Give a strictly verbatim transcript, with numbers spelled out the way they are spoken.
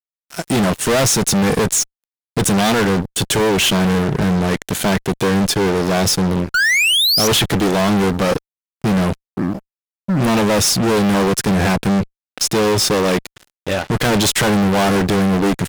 you know, for us, it's it's it's an honor to, to tour with Shiner, and like the fact that they're into it is awesome. And I wish it could be longer, but you know, none of us really know what's going to happen still. So like, yeah, we're kind of just treading the water, doing a week of